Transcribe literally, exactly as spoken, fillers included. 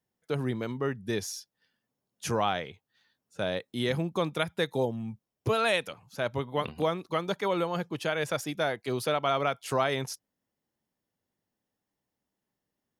esto es remember this, try. O sea, y es un contraste completo. O sea, porque cu- uh-huh. cu- ¿cuándo es que volvemos a escuchar esa cita que usa la palabra try and